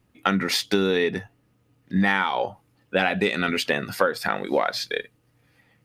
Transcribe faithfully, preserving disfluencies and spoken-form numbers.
understood now that I didn't understand the first time we watched it.